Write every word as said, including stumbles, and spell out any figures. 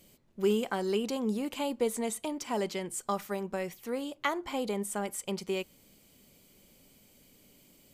We are leading U K business intelligence, offering both free and paid insights into the